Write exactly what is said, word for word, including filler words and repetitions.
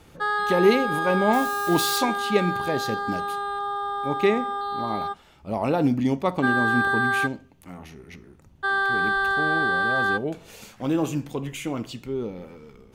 caler vraiment au centième près cette note. Ok? Voilà. Alors là, n'oublions pas qu'on est dans une production... Alors, je, je, un peu électro, voilà, zéro. On est dans une production un petit peu... Euh,